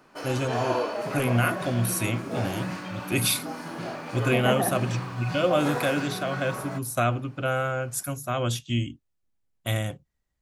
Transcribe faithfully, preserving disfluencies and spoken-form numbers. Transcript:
Seja, eu vou treinar como sempre, né? Vou ter que, vou treinar no sábado de manhã, mas eu quero deixar o resto do sábado para descansar. Eu acho que é,